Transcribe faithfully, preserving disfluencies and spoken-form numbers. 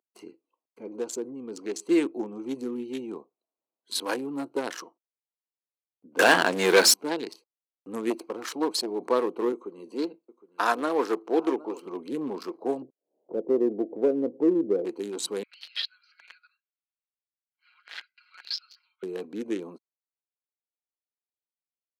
когда с одним из гостей он увидел ее, свою Наташу. Да, они расстались, но ведь прошло всего пару-тройку недель, а она уже под руку с другим мужиком, который буквально поедает ее своим хищным взглядом. Вот же тварь со злой обидой он